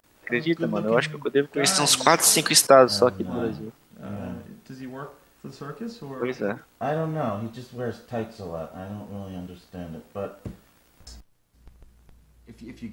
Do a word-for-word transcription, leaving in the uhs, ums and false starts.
Acredita, mano? Eu acho que eu devo conhecer uns quatro, cinco estados só aqui no Brasil. Uh, does he work for the circus or? Pois é. I don't know. He just wears tights a lot. I don't really understand it, but if if you